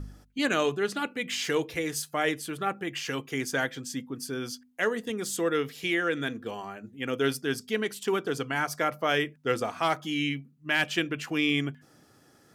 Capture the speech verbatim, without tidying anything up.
you know, there's not big showcase fights. There's not big showcase action sequences. Everything is sort of here and then gone. You know, there's there's gimmicks to it. There's a mascot fight. There's a hockey match in between.